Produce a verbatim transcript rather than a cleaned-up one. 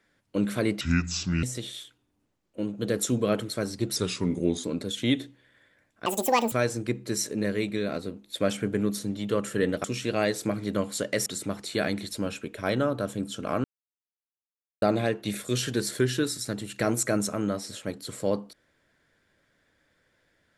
Und qualitätsmäßig und mit der Zubereitungsweise gibt es da schon einen großen Unterschied. Also die Zubereitungsweisen gibt es in der Regel, also zum Beispiel benutzen die dort für den Sushi-Reis, machen die noch so Ess. Das macht hier eigentlich zum Beispiel keiner, da fängt es schon an. Dann halt die Frische des Fisches ist natürlich ganz, ganz anders. Es schmeckt sofort